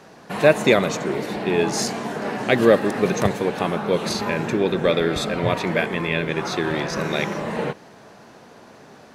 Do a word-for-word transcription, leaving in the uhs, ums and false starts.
That's the honest truth, is I grew up with a trunk full of comic books and two older brothers and watching Batman the Animated Series, and like,